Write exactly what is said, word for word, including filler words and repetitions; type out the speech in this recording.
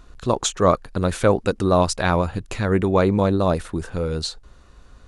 Clock struck, and I felt that the last hour had carried away my life with hers.